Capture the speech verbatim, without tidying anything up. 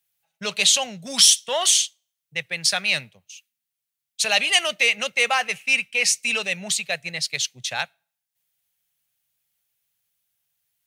lo que son gustos de pensamientos. O sea, la Biblia no te, no te va a decir qué estilo de música tienes que escuchar.